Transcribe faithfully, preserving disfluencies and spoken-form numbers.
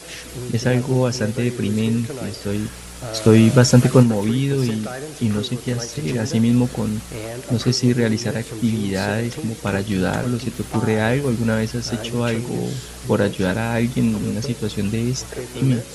Es algo bastante deprimente, estoy, estoy bastante conmovido y, y no sé qué hacer. Asimismo, con, no sé si realizar actividades como para ayudarlo. ¿Se te ocurre algo? ¿Alguna vez has hecho algo por ayudar a alguien en una situación de esta? Dime.